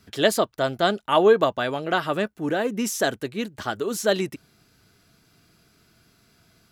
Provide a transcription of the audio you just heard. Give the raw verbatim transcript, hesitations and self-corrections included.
फाटल्या सप्ततांत आवय बापायवांगडा हांवें पुराय दीस सारतकीर धादोस जाली ती.